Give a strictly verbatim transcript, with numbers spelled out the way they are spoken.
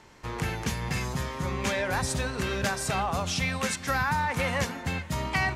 From where I stood, I saw she was crying.